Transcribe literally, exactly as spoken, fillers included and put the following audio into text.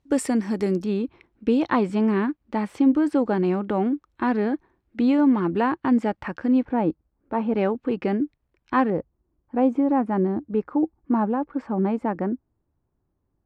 बोसोन होदों दि बे आइजेंआ दासिमबो जौगानायाव दं आरो बियो माब्ला आनजाद थाखोनिफ्राय बाहेरायाव फैगोन आरो रायजो राजानो बेखौ माब्ला फोसावनाय जागोन।